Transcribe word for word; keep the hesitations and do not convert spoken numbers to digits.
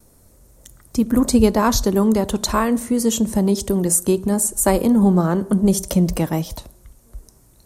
Die blutige Darstellung der totalen physischen Vernichtung des Gegners sei inhuman und nicht kindgerecht.